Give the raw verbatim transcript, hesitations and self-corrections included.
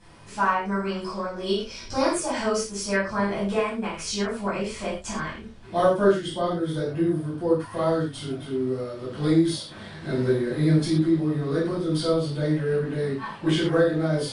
five Marine Corps League plans to host the stair climb again next year for a fifth time. Our first responders that do report fire to, to uh, the police and the E M T people, you know, they put themselves in danger every day. We should recognize